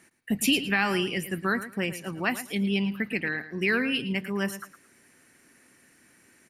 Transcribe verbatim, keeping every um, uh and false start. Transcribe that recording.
Petite Valley is the birthplace of West Indian cricketer Leary Nicholas.